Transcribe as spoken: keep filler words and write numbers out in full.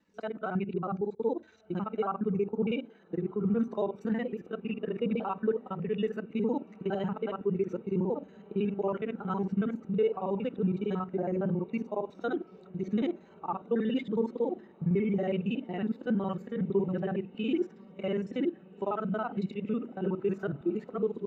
आगे देखिए आपको तो यहाँ पे आप लोग देखोगे रिक्रूटमेंट का ऑप्शन है, इस तरह क्लिक करके भी आप लोग अपडेट ले सकते हो। यहाँ पे आपको देख सकते हो इम्पोर्टेंट अनाउंसमेंट में आओगे तो नीचे यहाँ पे आएगा नोटिस का ऑप्शन, जिसमें आप लोग लिस्ट दोस्तों मिल जाएगी एम्स नर्सिंग दो हजार इक्कीस cancel for the institute allocation. तो इस पर दोस्तों